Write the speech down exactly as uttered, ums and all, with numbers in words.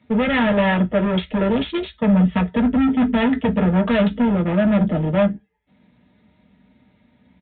considera a la arteriosclerosis como el factor principal que provoca esta elevada mortalidad.